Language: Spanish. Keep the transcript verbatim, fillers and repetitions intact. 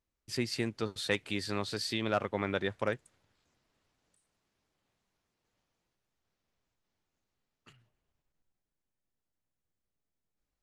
seiscientos X, no sé si me la recomendarías por ahí.